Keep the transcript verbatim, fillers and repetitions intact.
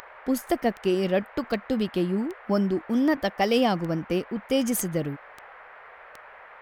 ಪುಸ್ತಕಕ್ಕೆ ರಟ್ಟು ಕಟ್ಟುವಿಕೆಯು ಒಂದು ಉನ್ನತ ಕಲೆಯಾಗುವಂತೆ ಉತ್ತೇಜಿಸಿದರು.